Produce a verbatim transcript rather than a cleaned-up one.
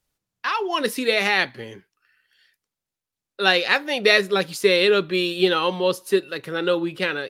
I want to see that happen. Like, I think that's, like you said, it'll be, you know, almost to, like, because I know we kind of